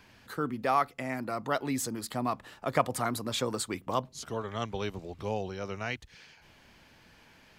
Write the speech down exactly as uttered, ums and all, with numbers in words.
Kirby Dach and uh, Brett Leeson, who's come up a couple times on the show this week. Bob scored an unbelievable goal the other night.